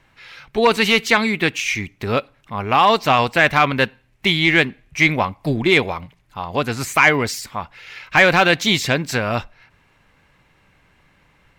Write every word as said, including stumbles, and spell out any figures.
不过这些疆域的取得啊，老早在他们的第一任君王古列王啊，或者是 Cyrus 哈、啊，还有他的继承者